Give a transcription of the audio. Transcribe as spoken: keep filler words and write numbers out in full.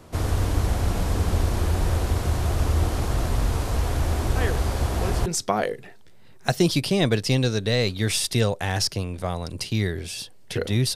Inspired. I think you can, but at the end of the day, you're still asking volunteers to True. do